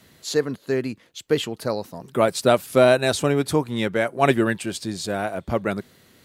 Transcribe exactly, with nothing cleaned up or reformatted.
seven thirty special telethon. Great stuff. Uh, now, Swanee, we're talking about one of your interests is uh, a pub around the